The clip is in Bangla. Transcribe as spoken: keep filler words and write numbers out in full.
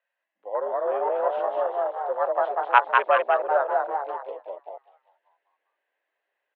বড় হয়ে ওঠার সময় তোমার পাশে থাকতে পারি না বলে আমি দুঃখিত।